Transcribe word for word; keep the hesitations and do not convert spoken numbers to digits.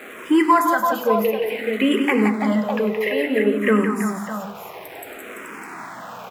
He was subsequently re-elected to three more terms.